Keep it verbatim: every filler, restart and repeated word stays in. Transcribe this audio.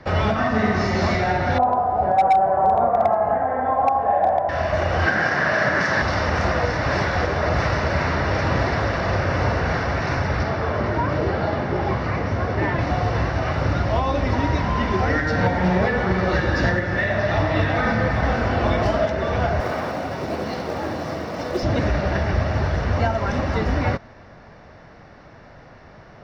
The other one, just here.